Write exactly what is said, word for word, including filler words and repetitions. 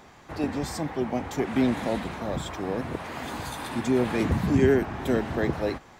They just simply went to it being called the Cross Tour. You do have a clear third brake light